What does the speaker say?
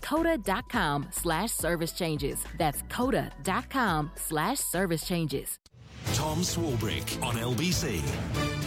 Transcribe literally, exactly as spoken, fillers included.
Coda.com slash service changes. That's Coda.com slash service changes. Tom Swarbrick on L B C.